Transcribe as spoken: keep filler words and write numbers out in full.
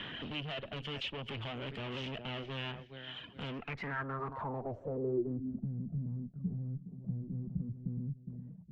we had a virtual vihara going uh, where um, Ajahn Amaro kind of was saying